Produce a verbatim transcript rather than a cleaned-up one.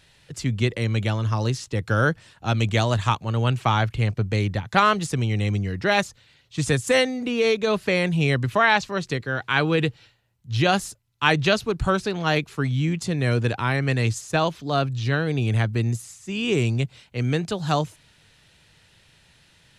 to get a Miguel and Holly sticker. Uh, Miguel at hot ten fifteen tampa bay dot com. Just send me your name and your address. She said, San Diego fan here. Before I ask for a sticker, I would just, I just would personally like for you to know that I am in a self-love journey and have been seeing a mental health